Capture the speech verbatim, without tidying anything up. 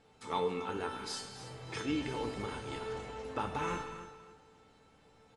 Frauen Allaras, Krieger und Magier, Barbar